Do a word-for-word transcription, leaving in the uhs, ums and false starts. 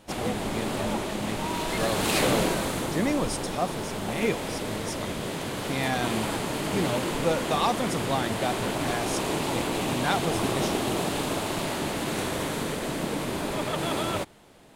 Jimmy was tough as nails in this game. And, you know, the, the offensive line got their ass kicked, and that was the issue.